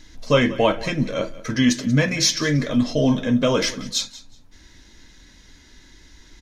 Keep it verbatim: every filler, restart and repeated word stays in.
played by Pinder, produced many string and horn embellishments.